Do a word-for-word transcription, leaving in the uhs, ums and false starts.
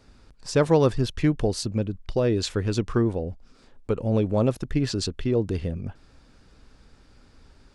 Several of his pupils submitted plays for his approval, but only one of the pieces appealed to him.